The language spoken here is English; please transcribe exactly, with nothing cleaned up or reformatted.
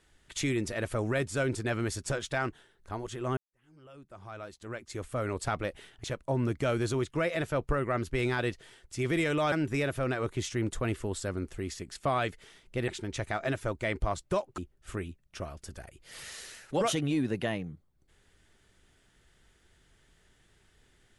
Tune into N F L Red Zone to never miss a touchdown. Can't watch it live? Download the highlights direct to your phone or tablet and shop on the go. There's always great N F L programs being added to your video live, and the N F L Network is streamed twenty-four seven, three sixty-five. Get action and check out N F L Game Pass dot com free trial today. Watching right. you, the game.